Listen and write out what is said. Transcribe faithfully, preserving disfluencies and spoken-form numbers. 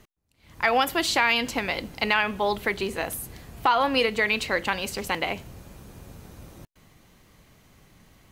I once was shy and timid, and now I'm bold for Jesus. Follow me to Journey Church on Easter Sunday.